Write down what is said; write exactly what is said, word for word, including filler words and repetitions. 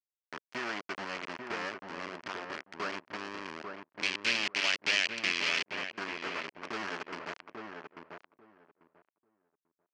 series of negative bets and then it's kind of breaking and things like that to uh, make sure that everybody's clear.